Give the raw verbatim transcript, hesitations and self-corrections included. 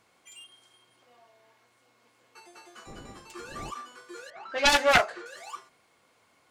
Hey guys, look!